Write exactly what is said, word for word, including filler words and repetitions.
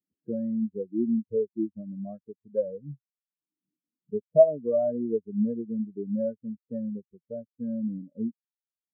strains of eating turkeys on the market today. The color variety was admitted into the American Standard of Perfection in